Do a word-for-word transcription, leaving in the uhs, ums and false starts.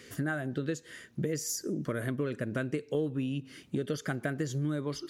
Nada, entonces ves, por ejemplo, el cantante Obi y otros cantantes nuevos